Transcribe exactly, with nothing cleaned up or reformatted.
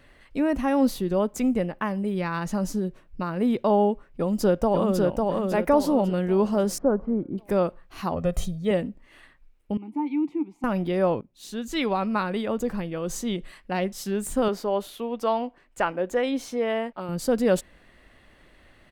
因为他用许多经典的案例啊，像是马里欧、勇者斗恶龙来告诉我们如何设计一个好的体验。我们在 YouTube 上也有实际玩马里欧这款游戏来实测说书中讲的这一些嗯设计的